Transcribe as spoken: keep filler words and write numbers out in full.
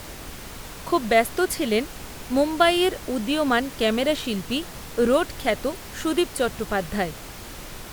খুব ব্যস্ত ছিলেন মুম্বইয়ের উদীয়মান ক্যামেরাশিল্পী রোড খ্যাত সুদীপ চট্টোপাধ্যায়